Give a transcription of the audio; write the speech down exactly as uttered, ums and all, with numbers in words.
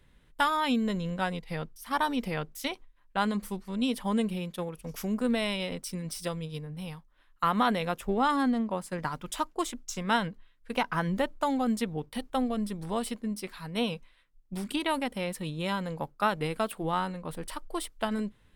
쌓아있는 인간이 되었 사람이 되었지라는 부분이 저는 개인적으로 좀 궁금해지는 지점이기는 해요. 아마 내가 좋아하는 것을 나도 찾고 싶지만 그게 안 됐던 건지 못했던 건지 무엇이든지 간에 무기력에 대해서 이해하는 것과 내가 좋아하는 것을 찾고 싶다는